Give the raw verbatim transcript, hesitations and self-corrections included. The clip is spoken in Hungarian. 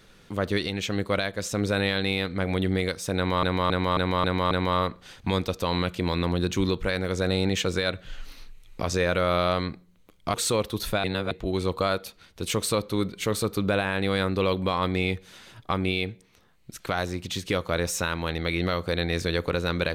vagy hogy én is amikor elkezdtem zenélni, meg mondjuk még szerintem a, nem a, nem a, nem a, nem a, nem a mondhatom, meg kimondom, hogy a Jude Law projektnek az elején is azért, azért uh, sokszor tud felneve pózokat, tehát sokszor tud, sokszor tud beleállni olyan dologba, ami, ami kvázi kicsit ki akarja számolni, meg így meg akarja nézni, hogy akkor az emberek